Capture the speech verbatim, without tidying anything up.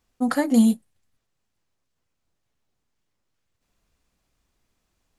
Nunca li.